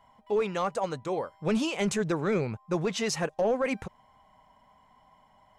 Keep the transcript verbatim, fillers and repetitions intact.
boy knocked on the door. When he entered the room, the witches had already put